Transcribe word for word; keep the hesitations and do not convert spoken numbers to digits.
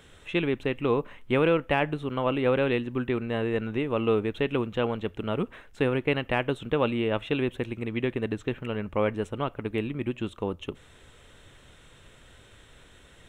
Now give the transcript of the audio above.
Official వెబ్సైట్లో ఎవరెవరు tattoos ఉన్న వాళ్ళు ఎవరెవరు ఎలిజిబిలిటీ ఉన్నది అన్నది వాళ్ళు వెబ్సైట్లో ఉంచాము అని చెప్తున్నారు. సో ఎవరికైనా టాటూస్ ఉంటే వాళ్ళు ఈ అఫీషియల్ వెబ్సైట్ లింక్ వీడియో కింద డిస్క్రిప్షన్లో నేను ప్రొవైడ్ చేస్తాను, అక్కడికి వెళ్ళి మీరు చూసుకోవచ్చు.